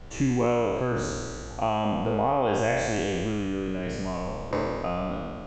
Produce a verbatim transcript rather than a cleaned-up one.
too well at first. Um, the model is actually a really, really nice model. Um,